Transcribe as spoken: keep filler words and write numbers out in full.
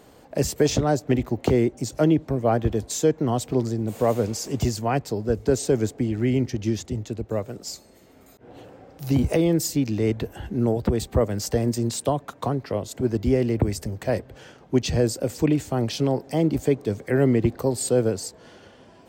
As specialized medical care is only provided at certain hospitals in the province, it is vital that this service be reintroduced into the province. The A N C-led Northwest Province stands in stark contrast with the D A-led Western Cape, which has a fully functional and effective aeromedical service.